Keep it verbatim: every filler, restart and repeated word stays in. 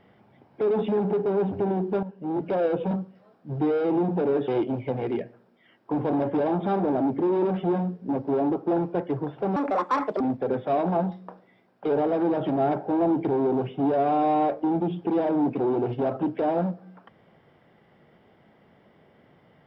pero siempre todo esto está en mi cabeza del interés de ingeniería. Conforme fui avanzando en la microbiología, me fui dando cuenta que justamente la parte que me interesaba más era la relacionada con la microbiología industrial, microbiología aplicada,